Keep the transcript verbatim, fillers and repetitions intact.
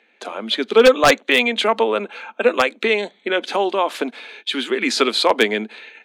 times. She goes, but I don't like being in trouble, and I don't like being, you know, told off. And she was really sort of sobbing. And